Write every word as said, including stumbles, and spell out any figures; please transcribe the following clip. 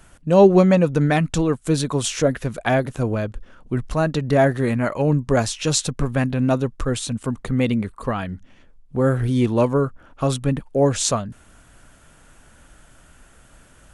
No woman of the mental or physical strength of Agatha Webb would plant a dagger in her own breast just to prevent another person from committing a crime, were he lover, husband, or son.